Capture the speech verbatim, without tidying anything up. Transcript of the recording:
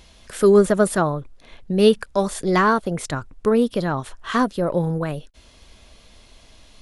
Fools of us all. Make us laughingstock. Break it off. Have your own way.